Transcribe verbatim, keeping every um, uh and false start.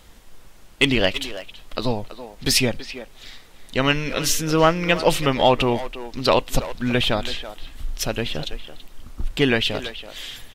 Indirekt. Also, ein bisschen. Ja, man uns sind so ganz offen mit dem Auto. Unser Auto zerlöchert. Zerlöchert? Gelöchert.